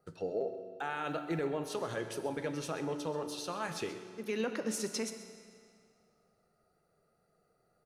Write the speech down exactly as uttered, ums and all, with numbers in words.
the poor, and, you know, one sort of hopes that one becomes a slightly more tolerant society. If you look at the statistics,